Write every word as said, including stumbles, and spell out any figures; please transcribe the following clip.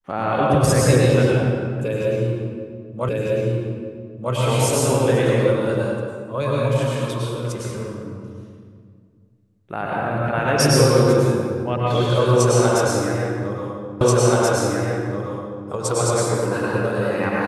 فقلت اه بس مسجل كده ايه. تقريبا تقريبا مارش مصاصة ولا ايه ولا لا؟ اه يا مارش مصاصة كتير أوي. لا انا كان عليا بس انت قلت مارش. قلت اول سبع اسابيع اه اول سبع اسابيع اه اول سبع اسابيع كنا كنا يعني